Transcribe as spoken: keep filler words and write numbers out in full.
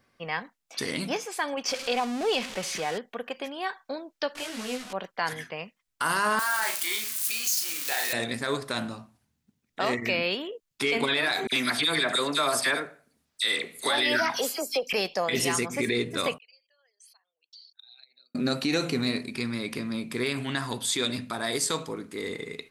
Sí. Y ese sándwich era muy especial porque tenía un toque muy importante. ¡Ay, qué difícil! Dale, dale, me está gustando. Ok. Eh, ¿qué, ¿Cuál era? Me imagino que la pregunta va a ser eh, ¿cuál, ¿cuál era? era ese secreto, ese digamos? Secreto. Ese secreto del sándwich. No quiero que me, que, me, que me creen unas opciones para eso porque